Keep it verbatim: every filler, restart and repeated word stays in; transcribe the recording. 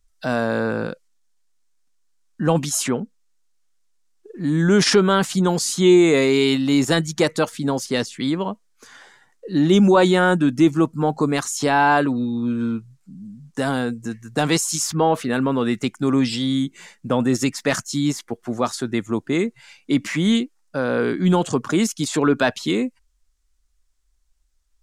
euh, l'ambition, le chemin financier et les indicateurs financiers à suivre, les moyens de développement commercial ou d'un, d'investissement finalement dans des technologies, dans des expertises pour pouvoir se développer, et puis euh, une entreprise qui sur le papier